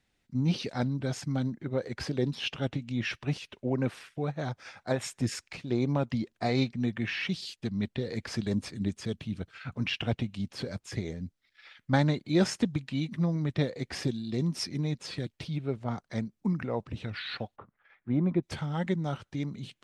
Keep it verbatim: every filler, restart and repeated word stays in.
nicht an, dass man über Exzellenzstrategie spricht, ohne vorher als Disclaimer die eigene Geschichte mit der Exzellenzinitiative und Strategie zu erzählen. Meine erste Begegnung mit der Exzellenzinitiative war ein unglaublicher Schock. Wenige Tage nachdem ich